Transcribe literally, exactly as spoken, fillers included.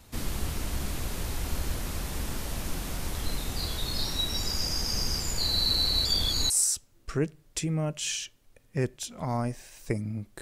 That's pretty much it, I think.